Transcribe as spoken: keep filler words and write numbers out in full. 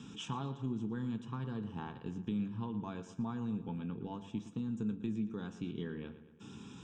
A child who is wearing a tie-dyed hat is being held by a smiling woman while she stands in a busy grassy area.